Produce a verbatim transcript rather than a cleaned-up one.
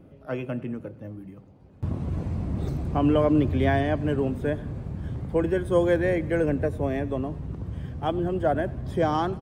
आगे कंटिन्यू करते हैं वीडियो। हम लोग अब निकले आए हैं अपने रूम से, थोड़ी देर सो गए थे, एक डेढ़ घंटा सोए हैं दोनों। अब हम जा रहे हैं थ्यान